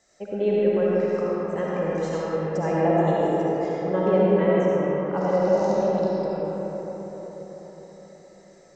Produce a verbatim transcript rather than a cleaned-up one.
Equilibrio poi per sempre diciamo già i latini, una via di mezzo, avere poco di tutto.